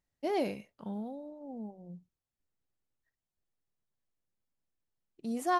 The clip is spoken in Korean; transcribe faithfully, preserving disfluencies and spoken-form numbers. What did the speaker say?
네. 어. 이사